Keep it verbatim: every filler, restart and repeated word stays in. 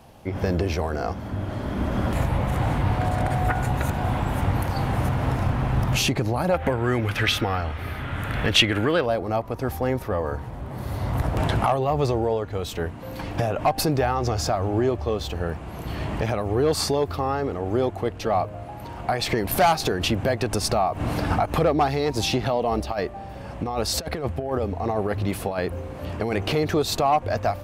than DiGiorno. She could light up a room with her smile, and she could really light one up with her flamethrower. Our love was a roller coaster. It had ups and downs, and I sat real close to her. It had a real slow climb and a real quick drop. I screamed faster, and she begged it to stop. I put up my hands, and she held on tight. Not a second of boredom on our rickety flight. And when it came to a stop at that